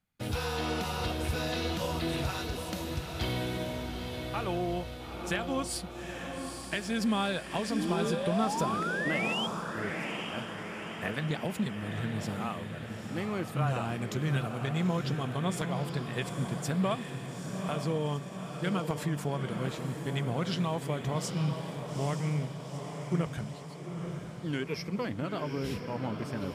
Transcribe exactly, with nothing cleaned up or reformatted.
Hallo, Servus. Es ist mal ausnahmsweise Donnerstag. Nee. Ja, wenn wir aufnehmen, würde ich immer sagen. Ah, okay. Mingo ist Freitag. Nein, natürlich nicht. Aber wir nehmen heute schon mal am Donnerstag auf, den elften Dezember. Also, wir haben einfach viel vor mit euch. Und wir nehmen heute schon auf, weil Thorsten morgen unabkömmlich ist. Nö, das stimmt eigentlich nicht. Aber ich brauche mal ein bisschen